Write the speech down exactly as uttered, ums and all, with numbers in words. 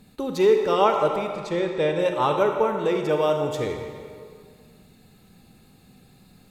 તું જે કાળ અતીત છે તેને આગળ પણ લઈ જવાનું છે.